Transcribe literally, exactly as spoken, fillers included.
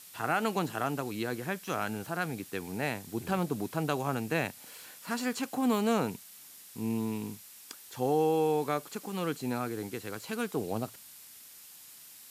잘하는 건 잘한다고 이야기할 줄 아는 사람이기 때문에 못하면 또 못한다고 하는데 사실 채코너는 음, 저가 채코너를 진행하게 된 게 제가 책을 좀 워낙